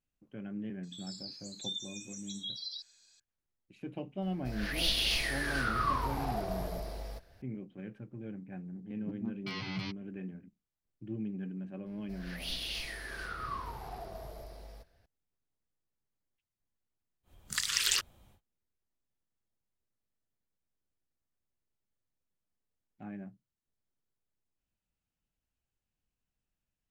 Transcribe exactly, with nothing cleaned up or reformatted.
Çok da önemli değil benim için arkadaşlar toplanıp oynayınca. İşte toplanamayınca online oyunu oynamıyorum. Single player takılıyorum kendim. Yeni oyunları indiriyorum, onları deniyorum. Doom indirdim mesela, onu oynuyorum. Aynen.